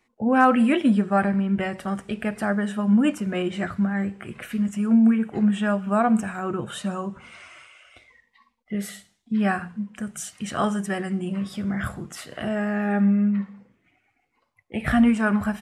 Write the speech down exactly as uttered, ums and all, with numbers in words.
Hoe houden jullie je warm in bed? Want ik heb daar best wel moeite mee, zeg maar. Ik, ik vind het heel moeilijk om mezelf warm te houden of zo. Dus ja, dat is altijd wel een dingetje, maar goed. Um, ik ga nu zo nog even